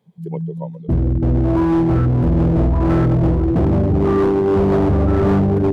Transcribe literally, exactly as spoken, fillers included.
è molto comodo.